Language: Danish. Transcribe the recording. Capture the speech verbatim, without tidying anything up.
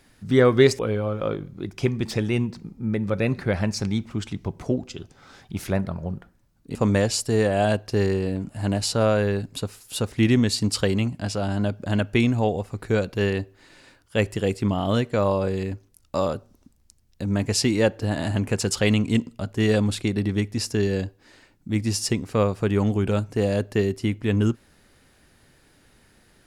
Vi har jo vidst, og et kæmpe talent, men hvordan kører han så lige pludselig på podiet i Flandern rundt? For Mads, det er, at øh, han er så, øh, så, så flittig med sin træning. Altså, han er, han er benhård og får kørt øh, rigtig, rigtig meget, ikke? Og, øh, og man kan se, at han kan tage træning ind, og det er måske det af de vigtigste, øh, vigtigste ting for, for de unge ryttere. Det er, at øh, de ikke bliver ned.